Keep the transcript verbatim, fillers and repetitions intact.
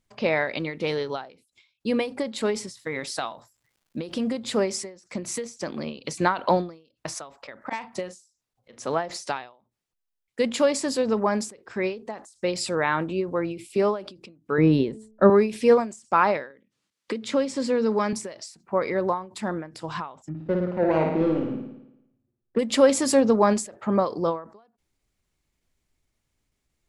self-care in your daily life. You make good choices for yourself. Making good choices consistently is not only a self-care practice, it's a lifestyle. Good choices are the ones that create that space around you where you feel like you can breathe or where you feel inspired. Good choices are the ones that support your long-term mental health and physical well-being. Good choices are the ones that promote lower blood